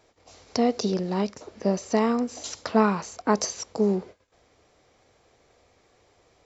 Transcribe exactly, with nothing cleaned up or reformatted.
Daddy likes the science class at school.